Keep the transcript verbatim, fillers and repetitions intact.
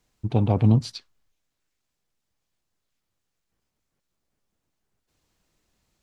und dann da benutzt?